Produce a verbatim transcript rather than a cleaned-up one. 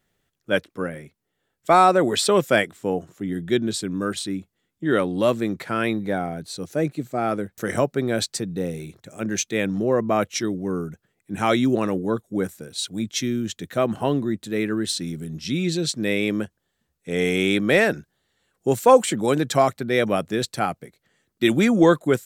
Let's pray. Father, we're so thankful for your goodness and mercy. You're a loving, kind God. So thank you, Father, for helping us today to understand more about your word and how you want to work with us. We choose to come hungry today to receive. In Jesus' name, amen. Well, folks, we're going to talk today about this topic. Did we work with